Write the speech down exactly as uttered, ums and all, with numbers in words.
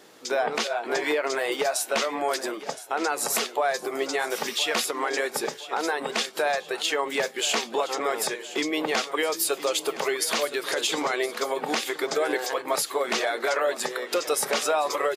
Да, наверное, я старомоден. Она засыпает у меня на плече в самолете. Она не читает, о чем я пишу в блокноте. И меня прет все то, что происходит. Хочу маленького гуфика, домик в Подмосковье, огородик. Кто-то сказал вроде